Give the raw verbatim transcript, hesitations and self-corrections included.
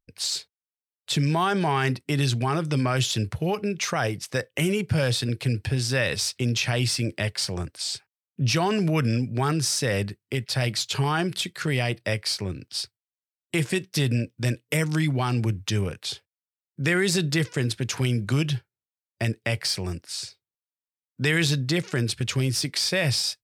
To my mind, it is one of the most important traits that any person can possess in chasing excellence. John Wooden once said, "It takes time to create excellence. If it didn't, then everyone would do it." There is a difference between good and excellence. There is a difference between success